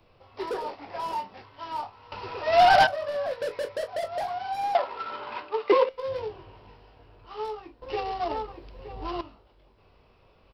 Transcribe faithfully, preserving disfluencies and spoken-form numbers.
Oh, God. Oh.